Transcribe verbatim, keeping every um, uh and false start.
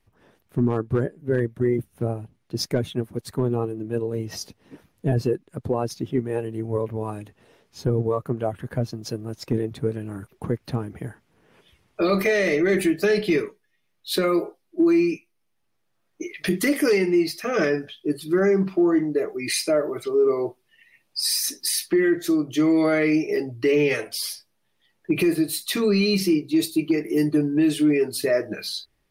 from our very brief uh, discussion of what's going on in the Middle East as it applies to humanity worldwide. So welcome, Doctor Cousens, and let's get into it in our quick time here. Okay, Richard, thank you. So we, particularly in these times, it's very important that we start with a little s spiritual joy and dance, because it's too easy just to get into misery and sadness.